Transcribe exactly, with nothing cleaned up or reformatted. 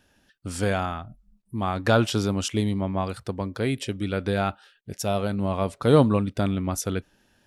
והמעגל שזה משלים עם המערכת הבנקאית, שבלעדיה לצערנו הרב כיום לא ניתן למס על